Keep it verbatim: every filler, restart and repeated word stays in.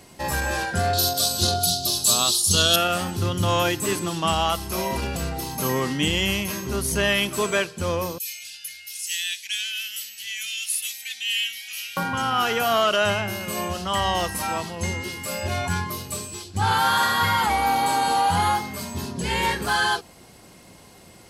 Passando noites no mato, dormindo sem cobertor. Se é grande o sofrimento, maior é o nosso amor.